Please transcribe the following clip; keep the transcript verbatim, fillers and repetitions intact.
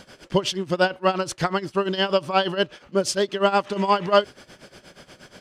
Pushing for that run. It's coming through now, the favourite. Masika after My Bro.